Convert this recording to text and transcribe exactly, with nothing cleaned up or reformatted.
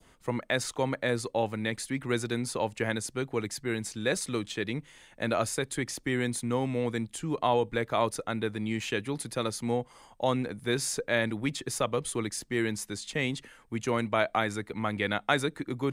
From Eskom, as of next week, residents of Johannesburg will experience less load shedding and are set to experience no more than two-hour blackouts under the new schedule. To tell us more on this and which suburbs will experience this change, we're joined by Isaac Mangena. Isaac, good